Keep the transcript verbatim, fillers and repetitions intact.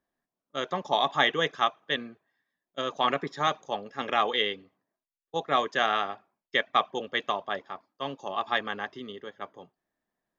เอ่อ ต้องขออภัยด้วยครับ เป็น เอ่อ ความรับผิดชอบของทางเราเอง พวกเราจะเก็บปรับปรุงไปต่อไปครับ ต้องขออภัยมา ณ ที่นี้ด้วยครับผม